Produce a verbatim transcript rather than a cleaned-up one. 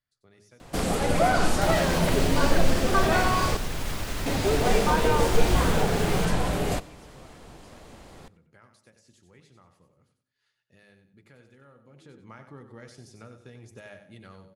When he said bounce that situation off of, and because there are a bunch of microaggressions and other things that, you know,